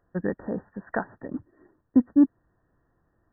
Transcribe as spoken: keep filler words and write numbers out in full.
Does it taste disgusting? If you